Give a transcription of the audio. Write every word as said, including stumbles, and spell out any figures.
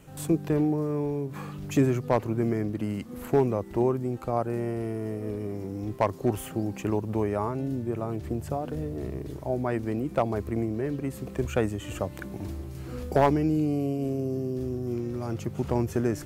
Suntem cincizeci și patru de membri fondatori, din care în parcursul celor doi ani de la înființare au mai venit, au mai primit membri, suntem șaizeci și șapte. Oamenii la început au înțeles